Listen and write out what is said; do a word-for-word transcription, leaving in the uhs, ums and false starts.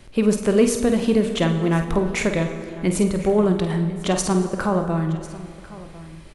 He was the least bit ahead of Jim when I pulled trigger and sent a ball into him just under the collarbone.